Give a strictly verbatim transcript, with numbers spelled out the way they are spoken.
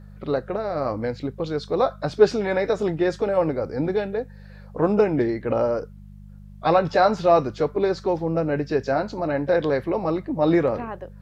ఎక్కడ మేము స్లిప్పర్స్ వేసుకోవాలా, ఎస్పెషల్లీ నేనైతే అసలు ఇంకేసుకునేవాడిని కాదు. ఎందుకంటే రెండండి ఇక్కడ అలాంటి ఛాన్స్ రాదు, చెప్పులు వేసుకోకుండా నడిచే ఛాన్స్ మన ఎంటైర్ లైఫ్ లో మళ్ళీ మళ్ళీ రాదు.